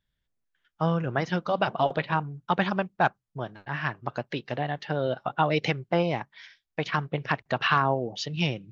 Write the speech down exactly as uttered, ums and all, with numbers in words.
เออหรือไม่เธอก็แบบเอาไปทำเอาไปทำเป็นแบบเหมือนอาหารปกติก็ได้นะเธอเอาเอาไอ้เทมเป้อะไปทำเป็นผัดกะเพราฉันเห็น